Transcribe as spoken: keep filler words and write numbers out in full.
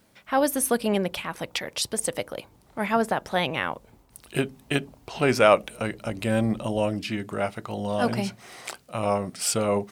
How is this looking in the Catholic Church specifically? Or how is that playing out? It it plays out, uh, again, along geographical lines. Okay. Uh, so